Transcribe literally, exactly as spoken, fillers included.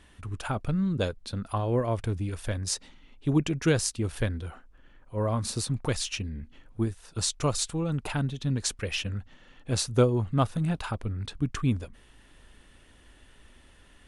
It would happen that an hour after the offence he would address the offender, or answer some question with as trustful and candid an expression as though nothing had happened between them.